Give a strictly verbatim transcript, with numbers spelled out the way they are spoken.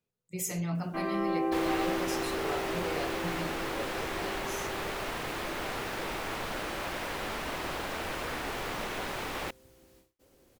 Diseñó campañas electorales que suscitaron debates en el interior del país.